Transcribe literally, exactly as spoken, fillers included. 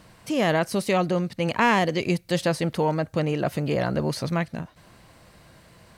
att social dumpning är det yttersta symptomet på en illa fungerande bostadsmarknad?